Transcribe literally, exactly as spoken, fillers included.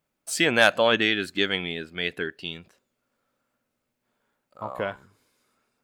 Seeing that, the only date it's giving me is May thirteenth. Okay. Um,